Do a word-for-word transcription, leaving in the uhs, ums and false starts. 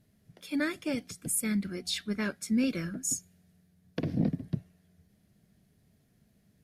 Can I get the sandwich without tomatoes?